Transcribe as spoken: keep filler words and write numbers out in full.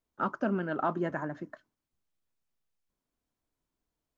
اكتر من الابيض على فكرة.